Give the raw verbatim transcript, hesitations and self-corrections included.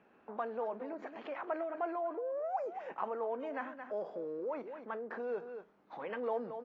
บอลโลนไม่รู้จักไอ้บอลโลนบอลโลนอุ้ยบอลโลนนี่นะโอ้โหมันคือหอยนางรม